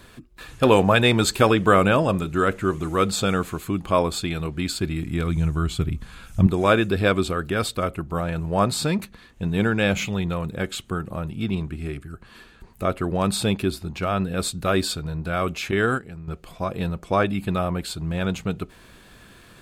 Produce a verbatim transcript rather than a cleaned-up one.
Hello, my name is Kelly Brownell. I'm the director of the Rudd Center for Food Policy and Obesity at Yale University. I'm delighted to have as our guest Doctor Brian Wansink, an internationally known expert on eating behavior. Doctor Wansink is the John S. Dyson Endowed Chair in the in Applied Economics and Management.